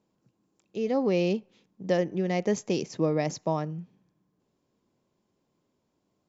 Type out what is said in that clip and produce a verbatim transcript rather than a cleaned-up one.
either way the United States will respond